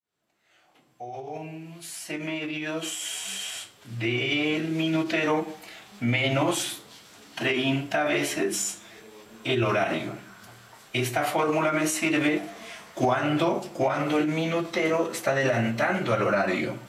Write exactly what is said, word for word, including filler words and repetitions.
once medios del minutero menos treinta veces el horario. Esta fórmula me sirve cuando, cuando el minutero está adelantando al horario.